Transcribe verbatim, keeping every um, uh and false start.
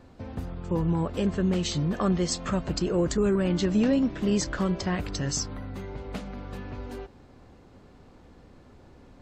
For more information on this property or to arrange a viewing, please contact us.